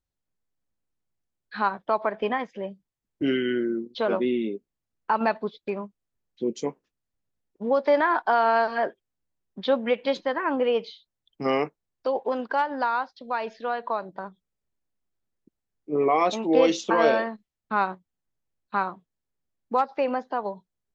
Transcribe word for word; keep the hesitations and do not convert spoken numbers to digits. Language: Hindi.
हाँ टॉपर थी ना इसलिए। हम्म चलो तभी। अब मैं पूछती हूँ। सोचो। वो थे ना अ, जो ब्रिटिश थे ना अंग्रेज, हाँ। तो उनका लास्ट वाइसरॉय कौन था? लास्ट इनके वॉइस रॉय। आ, हाँ हाँ बहुत फेमस था वो।